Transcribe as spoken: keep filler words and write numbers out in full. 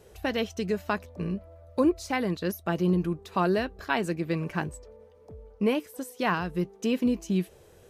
verdächtige Fakten und Challenges, bei denen du tolle Preise gewinnen kannst. Nächstes Jahr wird definitiv